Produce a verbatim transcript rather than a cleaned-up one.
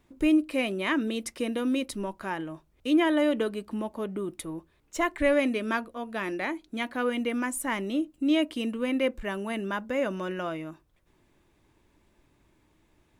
Piny Kenya mit kendo mit mokalo. Inyalo yudo gik moko duto. Chakre wende mag oganda nyaka wende masani nie kind wende prang'wen mabeyo moloyo.